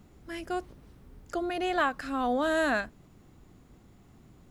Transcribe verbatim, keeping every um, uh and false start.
ไม่ก็ก็ไม่ได้รักเขาอะ